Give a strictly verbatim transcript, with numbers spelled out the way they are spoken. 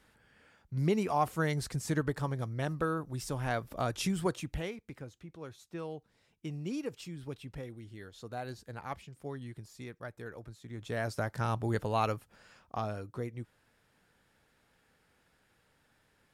Mini offerings, consider becoming a member. We still have uh, Choose What You Pay because people are still in need of Choose What You Pay, we hear. So that is an option for you. You can see it right there at open studio jazz dot com. But we have a lot of uh, great new